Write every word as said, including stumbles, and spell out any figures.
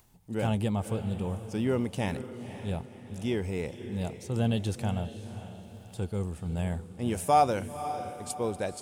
Right. Kind of get my foot in the door. So you're a mechanic. Yeah. Gearhead. Yeah. So then it just kind of took over from there. And your father exposed that